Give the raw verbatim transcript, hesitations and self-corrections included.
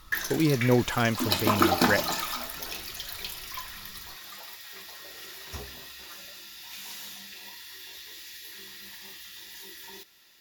But we had no time for vain regret.